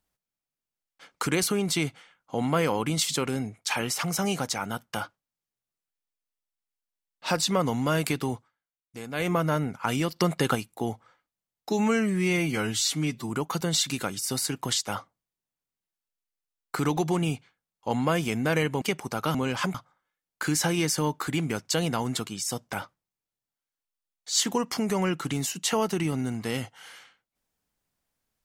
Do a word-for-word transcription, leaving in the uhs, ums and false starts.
그래서인지 엄마의 어린 시절은 잘 상상이 가지 않았다. 하지만 엄마에게도 내 나이만한 아이였던 때가 있고 꿈을 위해 열심히 노력하던 시기가 있었을 것이다. 그러고 보니 엄마의 옛날 앨범 보다가 한 그 사이에서 그림 몇 장이 나온 적이 있었다. 시골 풍경을 그린 수채화들이었는데